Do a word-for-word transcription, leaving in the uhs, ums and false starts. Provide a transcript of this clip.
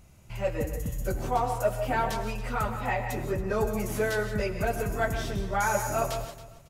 Heaven, the cross of Calvary compacted with no reserve, may resurrection rise up